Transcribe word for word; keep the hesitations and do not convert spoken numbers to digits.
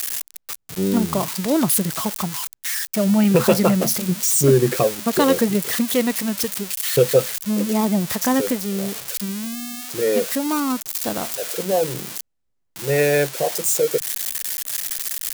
なんかボーナスで買おうかなって思い始めました今。普通に買う。宝くじで関係なくなっちゃって。うん、いやでも宝くじ、うん、ね、ひゃくまんあったら。ひゃくまんね、パート使うか。